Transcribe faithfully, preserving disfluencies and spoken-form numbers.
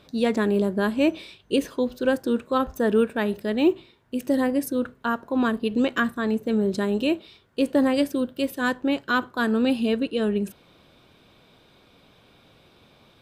किया जाने लगा है। इस खूबसूरत सूट को आप ज़रूर ट्राई करें। इस तरह के सूट आपको मार्केट में आसानी से मिल जाएंगे। इस तरह के सूट के साथ में आप कानों में हेवी ईयररिंग्स